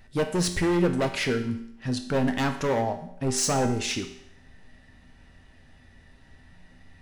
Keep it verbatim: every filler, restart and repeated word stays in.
Yet this period of lecturing has been, after all, a side issue.